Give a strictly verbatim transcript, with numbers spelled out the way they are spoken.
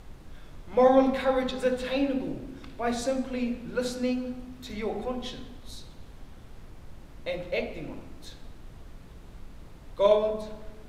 Moral courage is attainable by simply listening to your conscience and acting on it. God